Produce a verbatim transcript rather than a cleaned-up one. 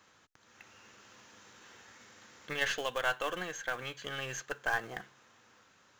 Межлабораторные сравнительные испытания